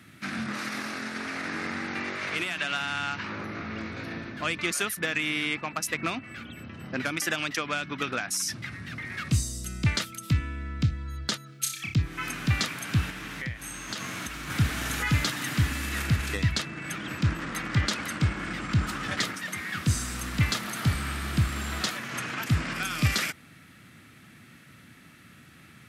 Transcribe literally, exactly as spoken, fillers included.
Ini adalah Oik Yusuf dari Kompas Tekno, dan kami sedang mencoba Google Glass. Oke. Oke.